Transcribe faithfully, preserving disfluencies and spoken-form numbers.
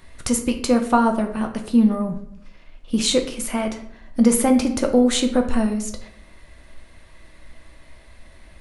to speak to your father about the funeral. He shook his head and assented to all she proposed.